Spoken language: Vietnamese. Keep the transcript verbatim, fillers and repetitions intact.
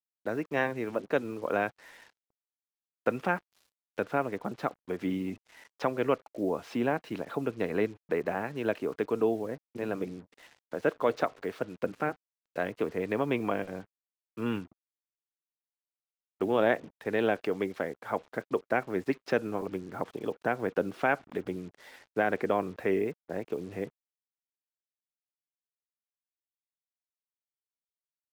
đá dích ngang thì vẫn cần gọi là tấn pháp. Tấn pháp là cái quan trọng, bởi vì trong cái luật của Silat thì lại không được nhảy lên để đá như là kiểu taekwondo ấy, nên là mình phải rất coi trọng cái phần tấn pháp. Đấy, kiểu thế. Nếu mà mình mà ừm, đúng rồi đấy. Thế nên là kiểu mình phải học các động tác về dích chân, hoặc là mình học những động tác về tấn pháp để mình ra được cái đòn thế. Đấy, kiểu như thế.